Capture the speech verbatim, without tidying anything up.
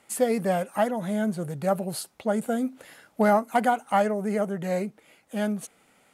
Say that idle hands are the devil's plaything. Well, I got idle the other day, and